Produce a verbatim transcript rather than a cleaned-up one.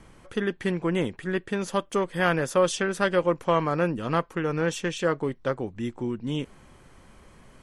필리핀군이 필리핀 서쪽 해안에서 실사격을 포함하는 연합훈련을 실시하고 있다고 미군이